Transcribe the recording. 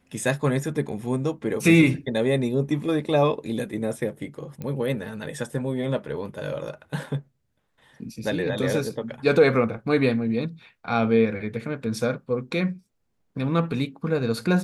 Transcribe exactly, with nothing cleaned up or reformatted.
Quizás con esto te confundo, pero pensaste Sí, que no había ningún tipo de clavo y le atinaste a pico. Muy buena, analizaste muy bien la pregunta, de verdad. sí, sí, sí. Dale, dale, ahora te Entonces, toca. ya te voy a preguntar. Muy bien, muy bien. A ver, eh, déjame pensar, ¿por qué en una película de los clásicos